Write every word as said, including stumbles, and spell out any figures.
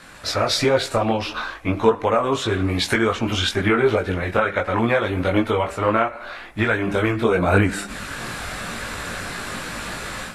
Asia estamos incorporados el Ministerio de Asuntos Exteriores, la Generalitat de Cataluña, el Ayuntamiento de Barcelona y el Ayuntamiento de Madrid.